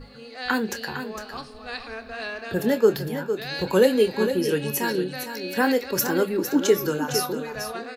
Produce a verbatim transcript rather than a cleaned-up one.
Antka. Pewnego dnia, po kolejnej kłótni z rodzicami, Franek postanowił uciec do lasu.